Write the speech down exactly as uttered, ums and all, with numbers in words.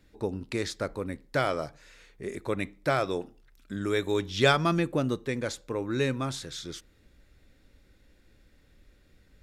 con qué está conectada, eh, conectado. Luego, llámame cuando tengas problemas. Es, es